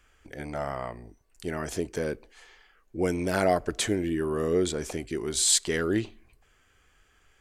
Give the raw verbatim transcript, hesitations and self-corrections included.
And, um, you know, I think that when that opportunity arose, I think it was scary.